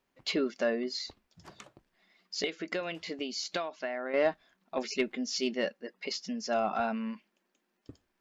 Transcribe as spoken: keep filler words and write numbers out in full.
two of those. So if we go into the staff area, obviously we can see that the pistons are um,